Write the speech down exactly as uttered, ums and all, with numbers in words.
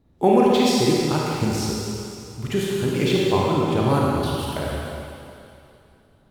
عمر چھ صرف اکھ حصہٕ۔ بہٕ چھس ہمیشہٕ پان جوان محسوس کران۔